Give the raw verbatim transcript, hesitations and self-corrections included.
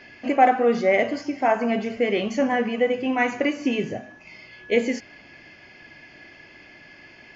para projetos que fazem a diferença na vida de quem mais precisa. Esses